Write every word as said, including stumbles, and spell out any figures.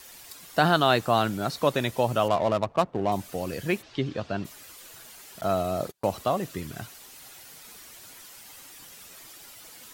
Tähän aikaan myös kotini kohdalla oleva katulamppu oli rikki, joten öö, kohta oli pimeä.